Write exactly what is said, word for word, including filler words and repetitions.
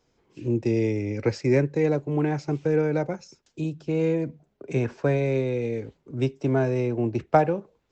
de residente de la comuna de San Pedro de la Paz y que eh, fue víctima de un disparo